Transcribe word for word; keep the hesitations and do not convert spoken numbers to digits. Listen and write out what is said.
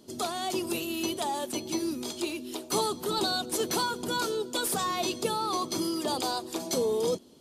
バリウィーダーゼキューキココナッツココンと最強クラマと